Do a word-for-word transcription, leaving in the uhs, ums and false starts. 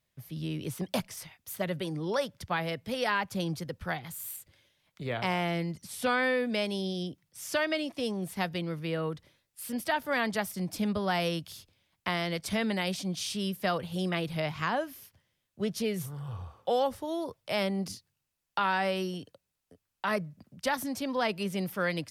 for you is some excerpts that have been leaked by her P R team to the press. Yeah. And so many, so many things have been revealed. Some stuff around Justin Timberlake and a termination she felt he made her have, which is awful. And I, I, Justin Timberlake is in for an